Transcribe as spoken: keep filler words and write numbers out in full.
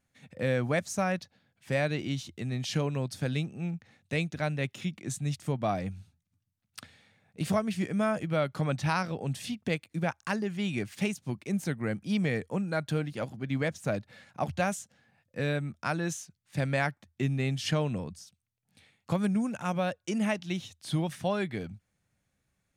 Äh, Website werde ich in den Shownotes verlinken. Denkt dran, der Krieg ist nicht vorbei. Ich freue mich wie immer über Kommentare und Feedback über alle Wege. Facebook, Instagram, E-Mail und natürlich auch über die Website. Auch das ähm, alles vermerkt in den Shownotes. Kommen wir nun aber inhaltlich zur Folge.